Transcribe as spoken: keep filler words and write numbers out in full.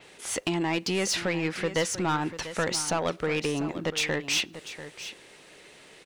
and ideas for you for this month for celebrating the church.